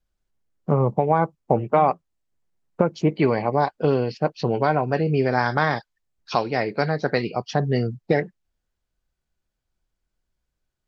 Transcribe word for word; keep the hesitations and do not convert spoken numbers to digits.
เออเพราะว่าผมก็ก็คิดอยู่ไงครับว่าเออถ้าสมมติว่าเราไม่ได้มีเวลามากเขาใหญ่ก็น่าจะเป็นอีกออปชันหนึ่งแต่